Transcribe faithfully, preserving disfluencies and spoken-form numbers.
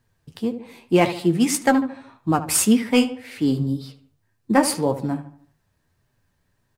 и архивистом Мапсихой Феней. Дословно.